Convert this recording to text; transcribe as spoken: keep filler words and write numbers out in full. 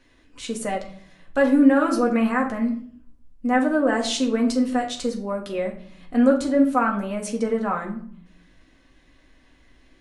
she said, "but who knows what may happen?" Nevertheless, she went and fetched his war gear, and looked at him fondly as he did it on.